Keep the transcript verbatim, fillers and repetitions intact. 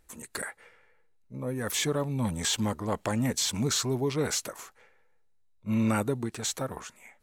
преступника. Но я все равно не смогла понять смысл его жестов. Надо быть осторожнее.